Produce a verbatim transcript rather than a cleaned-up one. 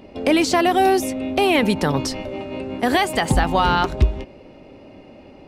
Elle est chaleureuse et invitante. Reste à savoir